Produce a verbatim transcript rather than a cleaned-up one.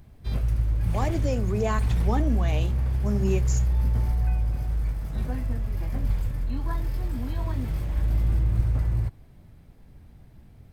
Why do they react one way when we ex- 이번 선택은 유관순 무용원입니다.